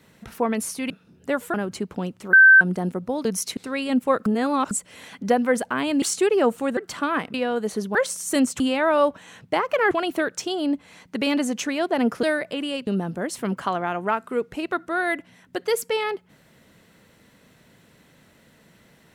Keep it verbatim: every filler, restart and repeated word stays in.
Performance Studio. They're from one oh two point three. Denver Bulldogs two three and Fort Nillox. Denver's eye in the studio for the time. This is worst since Tierro. Back in our twenty thirteen, the band is a trio that includes eighty-eight new members from Colorado rock group Paper Bird, but this band